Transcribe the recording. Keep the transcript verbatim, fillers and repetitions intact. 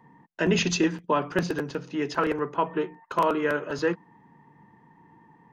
Initiative by President of the Italian Republic Carlo Azeglio